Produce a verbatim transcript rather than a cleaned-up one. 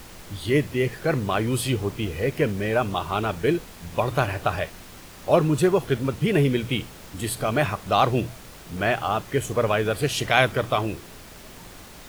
ये देखकर मायूसी होती है कि मेरा माहाना बिल बढ़ता रहता है और मुझे वो खिदमत भी नहीं मिलती जिसका मैं हकदार हूँ। मैं आपके सुपरवाइजर से शिकायत करता हूँ।